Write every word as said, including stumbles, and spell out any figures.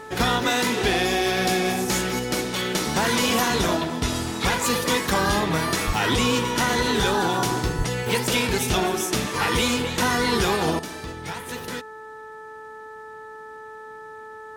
Kommen bist. Hallihallo, herzlich willkommen. Hallihallo, jetzt geht es los. Hallihallo.